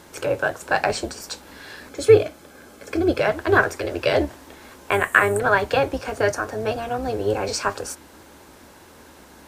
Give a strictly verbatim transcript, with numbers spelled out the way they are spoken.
scary books, but I should just just read it. It's gonna be good. I know it's gonna be good, and I'm gonna like it because it's not something I normally read. I just have to